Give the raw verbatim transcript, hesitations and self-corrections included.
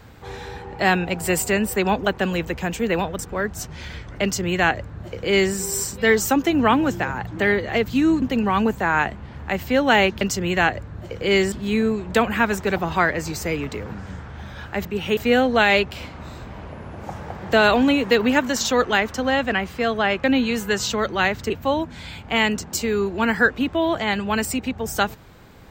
um, existence. They won't let them leave the country. They won't let sports. And to me, that is, there's something wrong with that. There, if you something wrong with that, I feel like, and to me, that is, you don't have as good of a heart as you say you do. I feel like the only that we have this short life to live, and I feel like I'm going to use this short life to be full and to want to hurt people and want to see people suffer.